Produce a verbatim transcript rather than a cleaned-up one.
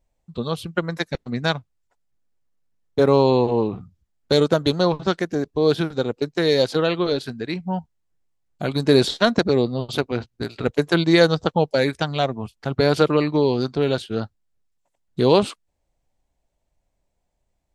no simplemente caminar. Pero, pero también me gusta que te puedo decir, de repente hacer algo de senderismo, algo interesante, pero no sé, pues de repente el día no está como para ir tan largos, tal vez hacerlo algo dentro de la ciudad. ¿Y a vos?